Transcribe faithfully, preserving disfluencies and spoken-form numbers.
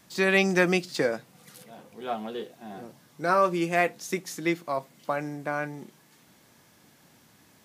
Stirring the mixture. Ulang balik. Ha. Now we had six leaf of pandan